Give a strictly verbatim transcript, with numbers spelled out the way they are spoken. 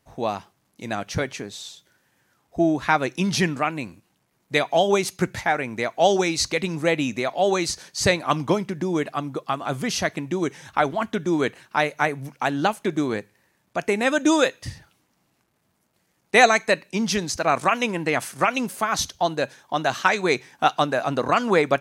who are in our churches who have an engine running. They're always preparing. They're always getting ready. They're always saying, I'm going to do it. I'm, I'm, I wish I can do it. I want to do it. I, I, I love to do it. But they never do it. They're like that engines that are running and they are running fast on the on the highway, uh, on the on the runway, but